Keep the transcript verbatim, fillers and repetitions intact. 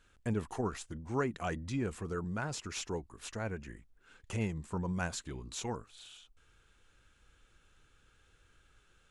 And of course, the great idea for their masterstroke of strategy came from a masculine source.